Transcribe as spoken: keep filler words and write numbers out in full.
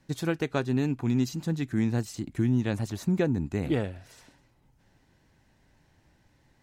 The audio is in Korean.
제출할 때까지는 본인이 신천지 교인 사실, 교인이라는 사실을 숨겼는데 예.